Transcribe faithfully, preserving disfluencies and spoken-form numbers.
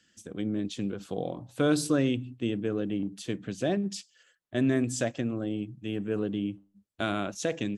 that we mentioned before. Firstly, the ability to present, and then secondly, the ability, uh, second,